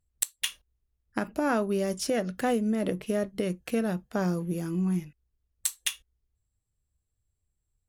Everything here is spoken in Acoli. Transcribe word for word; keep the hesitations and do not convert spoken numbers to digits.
apar wiye acel ka imedo ki adek kelo apar wiye angwen.